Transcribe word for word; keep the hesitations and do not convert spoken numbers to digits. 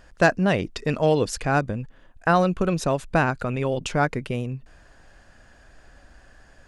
That night, in Olaf's cabin, Alan put himself back on the old track again.